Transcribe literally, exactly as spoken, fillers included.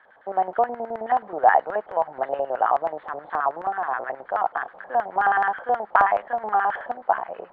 มันก็น่าเบื่อด้วยตัวของมันเองอยู่แล้วมันซ้ำๆว่ามันก็อ่ะเครื่องมาเครื่องไปเครื่องมาเครื่องไป